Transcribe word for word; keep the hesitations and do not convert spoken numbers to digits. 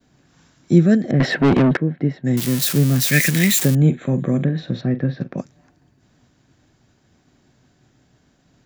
Even as we improve these measures, we must recognize the need for broader societal support.